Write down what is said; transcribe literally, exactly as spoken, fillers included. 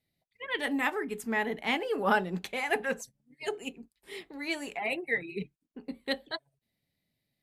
Canada never gets mad at anyone, and Canada's really, really angry.